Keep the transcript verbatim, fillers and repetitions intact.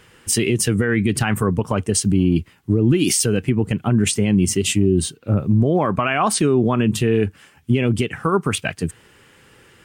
It's a, it's a very good time for a book like this to be released so that people can understand these issues uh, more. But I also wanted to, you know, get her perspective.